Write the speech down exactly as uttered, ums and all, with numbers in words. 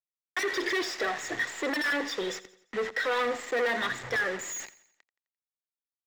Antichristos has similarities with Carl Silamas Dose.